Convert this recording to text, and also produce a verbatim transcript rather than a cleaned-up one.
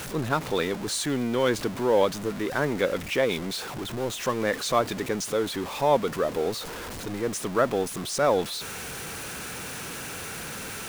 Unhappily, it was soon noised abroad that the anger of James was more strongly excited against those who harboured rebels than against the rebels themselves.